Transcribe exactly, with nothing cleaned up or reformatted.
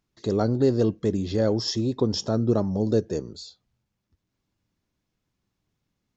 que l'angle del perigeu sigui constant durant molt de temps.